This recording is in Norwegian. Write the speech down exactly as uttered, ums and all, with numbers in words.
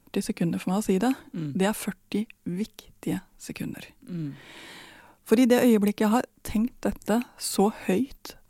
førti sekunder for meg å si det. Mm. Det er førti viktige sekunder. Mm. For i det øyeblikket jeg har tenkt dette så høyt